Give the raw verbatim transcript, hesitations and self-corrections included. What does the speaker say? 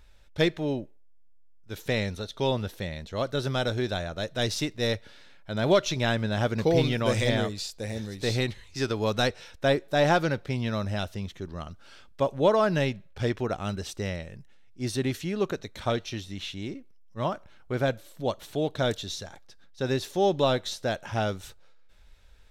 people, the fans, let's call them the fans, right? Doesn't matter who they are. They they sit there and they watch a game and they have an call opinion on Henrys, how... The Henrys. The Henrys of the world. They, they, they have an opinion on how things could run. But what I need people to understand is that if you look at the coaches this year, right, we've had, what, four coaches sacked. So there's four blokes that have